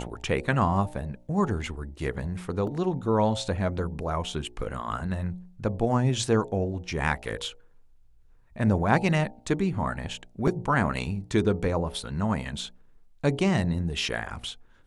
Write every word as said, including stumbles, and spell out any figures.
were taken off and orders were given for the little girls to have their blouses put on and the boys their old jackets, and the wagonette to be harnessed with Brownie, to the bailiff's annoyance, again in the shafts,